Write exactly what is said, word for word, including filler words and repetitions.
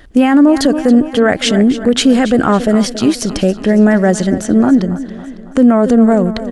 The animal took the direction which he had been oftenest used to take during my residence in London, the northern road,